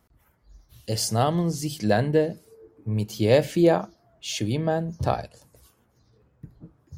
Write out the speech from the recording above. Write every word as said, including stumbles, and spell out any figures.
Es nahmen sich Länder mit je vier Schwimmern teil.